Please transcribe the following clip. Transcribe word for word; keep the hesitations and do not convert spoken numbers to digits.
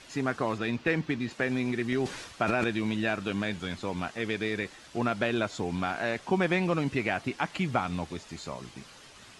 Sì, ma cosa? In tempi di spending review parlare di un miliardo e mezzo, insomma, è vedere una bella somma. Eh, come vengono impiegati? A chi vanno questi soldi?